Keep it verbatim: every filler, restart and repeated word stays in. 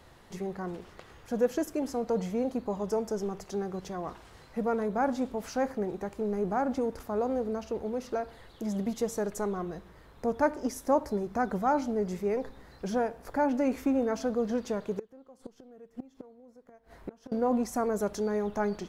dźwiękami. Przede wszystkim są to dźwięki pochodzące z matczynego ciała. Chyba najbardziej powszechnym i takim najbardziej utrwalonym w naszym umyśle jest bicie serca mamy. To tak istotny i tak ważny dźwięk, że w każdej chwili naszego życia, kiedy tylko słyszymy rytmiczną muzykę, nasze nogi same zaczynają tańczyć.